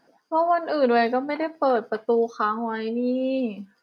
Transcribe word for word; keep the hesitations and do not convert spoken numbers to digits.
ก็วันอื่นเวย์ก็ไม่ได้เปิดประตูค้างไว้นี่